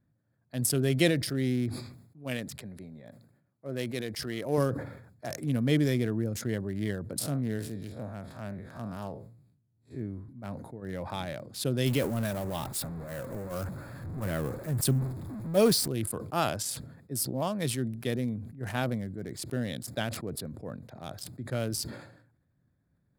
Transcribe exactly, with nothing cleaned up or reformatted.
And so they get a tree when it's convenient, or they get a tree, or, uh, you know, maybe they get a real tree every year, but some years they just don't have time to come out to Mount Corey, Ohio. So they get one at a lot somewhere or whatever. And so mostly for us, as long as you're getting, you're having a good experience, that's what's important to us, because